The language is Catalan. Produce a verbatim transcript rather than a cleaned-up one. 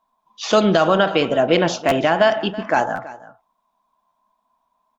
Són de bona pedra ben escairada i picada.